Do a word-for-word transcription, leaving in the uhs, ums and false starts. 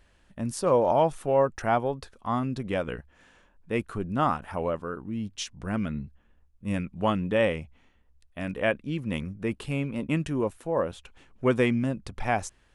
And so all four travelled on together. They could not, however, reach Bremen in one day, and at evening they came in into a forest where they meant to pass.